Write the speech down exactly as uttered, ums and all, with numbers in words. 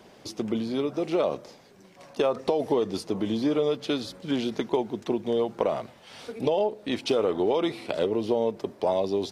Стабилизира държавата. Тя толкова е дестабилизирана, че виждате колко трудно я оправяме. Но и вчера говорих, еврозоната, плана за